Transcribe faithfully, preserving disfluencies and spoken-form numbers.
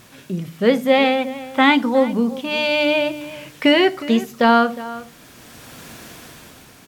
Il faisait un gros bouquet que Christophe